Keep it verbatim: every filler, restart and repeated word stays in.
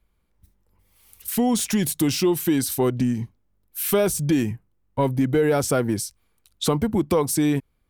Full street to show face for the first day of the burial service. Some people talk say